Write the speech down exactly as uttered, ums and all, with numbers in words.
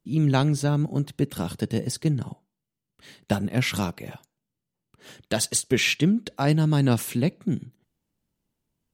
ihm langsam und betrachtete es genau. Dann erschrak er. »Das ist bestimmt einer meiner Flecken.«